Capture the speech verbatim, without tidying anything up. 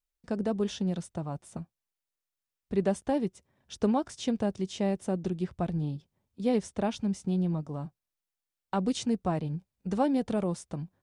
Когда больше не расставаться? Предоставить, что Макс чем-то отличается от других парней, я и в страшном сне не могла. Обычный парень, два метра ростом,